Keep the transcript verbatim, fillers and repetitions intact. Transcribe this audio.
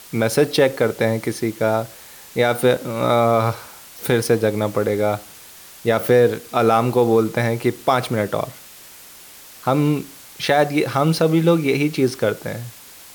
Message check करते हैं किसी का, या फिर आ, फिर से जगना पड़ेगा, या फिर अलार्म को बोलते हैं कि पाँच मिनट और। हम शायद ये हम सभी लोग यही चीज़ करते हैं।